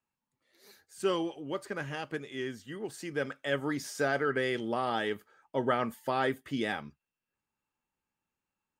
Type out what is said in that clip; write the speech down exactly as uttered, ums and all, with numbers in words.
So what's going to happen is you will see them every Saturday live around five p.m.